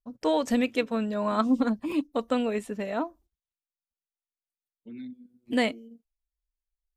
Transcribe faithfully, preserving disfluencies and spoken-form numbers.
어, 또 재밌게 본 영화 어떤 거 있으세요? 저는 네.